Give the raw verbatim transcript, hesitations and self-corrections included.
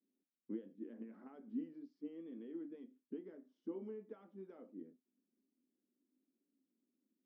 We had and how Jesus sinned and everything. They got so many doctrines out here.